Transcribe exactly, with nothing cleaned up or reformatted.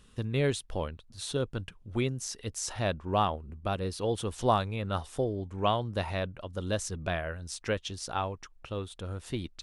the nearest point, the serpent winds its head round, but is also flung in a fold round the head of the lesser bear and stretches out close to her feet.